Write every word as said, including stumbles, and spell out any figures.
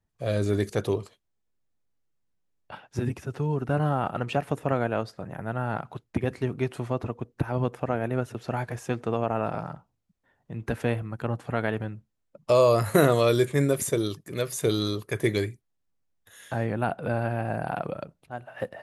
ذا ديكتاتور. ذا ديكتاتور ده انا انا مش عارف اتفرج عليه اصلا، يعني انا كنت جات لي جيت في فتره كنت حابب اتفرج عليه، بس بصراحه كسلت ادور على، انت فاهم، مكان اتفرج عليه منه. اه هو الاتنين نفس ال... نفس الكاتيجوري. ايوه، لا ده بتاع